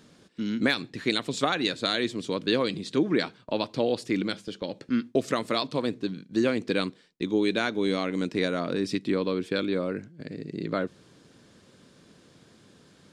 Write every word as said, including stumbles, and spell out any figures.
Mm. Men till skillnad från Sverige så är det ju som så att vi har en historia av att ta oss till mästerskap. Mm. Och framförallt har vi inte, vi har inte den, det går ju där går ju att argumentera, det sitter jag och David Fjell gör i varje